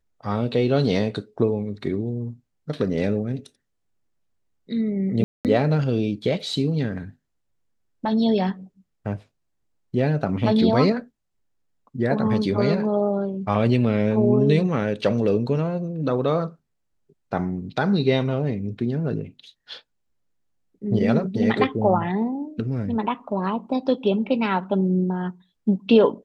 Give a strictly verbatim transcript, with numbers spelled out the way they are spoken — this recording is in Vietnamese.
Ở cây đó nhẹ cực luôn, kiểu rất là nhẹ luôn ấy, Ừ. nhưng giá nó hơi chát xíu nha. Bao nhiêu vậy? À, giá nó tầm hai Bao triệu nhiêu á? mấy á, giá tầm hai Ôi triệu trời mấy á. ơi. Ờ nhưng mà nếu Thôi. mà trọng lượng của nó đâu đó tầm tám mươi gram thôi, tôi nhớ là vậy. Ừ, Nhẹ lắm, nhưng nhẹ mà đắt cực luôn. quá. Đúng rồi. Nhưng mà đắt quá, thế tôi kiếm cái nào tầm à, một triệu